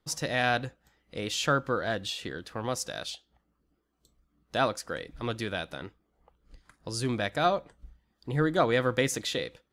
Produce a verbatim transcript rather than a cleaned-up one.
to add a sharper edge here to our mustache. That looks great. I'm gonna do that then. I'll zoom back out, and here we go. We have our basic shape.